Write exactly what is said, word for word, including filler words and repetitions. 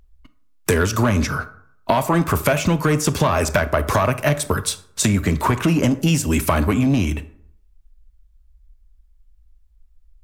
There's Grainger, offering professional-grade supplies backed by product experts so you can quickly and easily find what you need.